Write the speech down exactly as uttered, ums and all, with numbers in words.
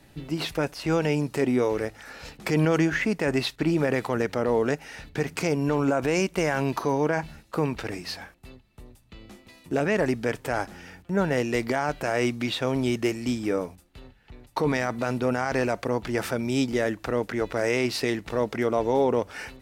soddisfazione interiore che non riuscite ad esprimere con le parole perché non l'avete ancora compresa. La vera libertà non è legata ai bisogni dell'io, come abbandonare la propria famiglia, il proprio paese, il proprio lavoro